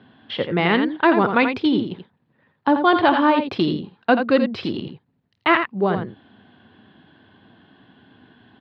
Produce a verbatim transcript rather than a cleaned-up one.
Shipman, I want my tea. I want a high tea, a good tea. At one.